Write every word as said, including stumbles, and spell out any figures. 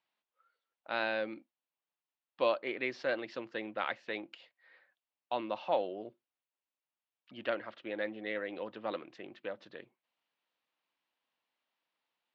Um, but it is certainly something that I think, on the whole, you don't have to be an engineering or development team to be able to do.